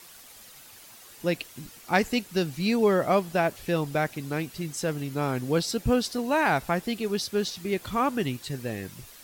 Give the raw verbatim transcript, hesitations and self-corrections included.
like, I think the viewer of that film back in nineteen seventy-nine was supposed to laugh. I think it was supposed to be a comedy to them.